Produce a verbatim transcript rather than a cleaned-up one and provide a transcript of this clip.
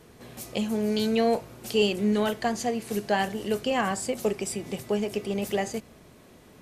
Es un niño que no alcanza a disfrutar lo que hace, porque si después de que tiene clases